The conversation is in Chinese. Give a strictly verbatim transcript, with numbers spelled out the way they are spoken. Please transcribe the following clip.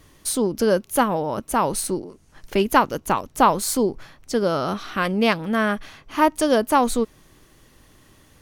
素这个皂哦，皂素肥皂的皂皂素这个含量，那它这个皂素